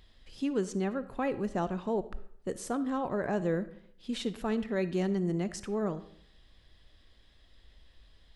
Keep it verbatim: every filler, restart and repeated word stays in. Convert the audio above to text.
He was never quite without a hope that somehow or other he should find her again in the next world.